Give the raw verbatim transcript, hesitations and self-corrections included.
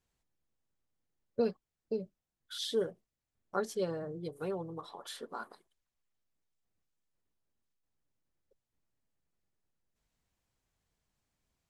对对，是，而且也没有那么好吃吧？